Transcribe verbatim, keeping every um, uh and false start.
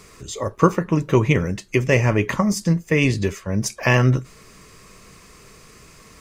are perfectly coherent if they have a constant phase difference and